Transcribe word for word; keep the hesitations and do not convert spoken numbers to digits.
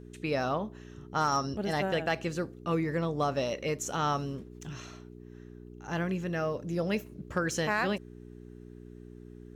H B O. Um, what is and I that? feel like that gives a, oh, you're going to love it. It's, um, I don't even know. The only person, really,